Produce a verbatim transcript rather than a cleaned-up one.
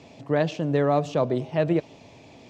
Transgression thereof shall be heavy.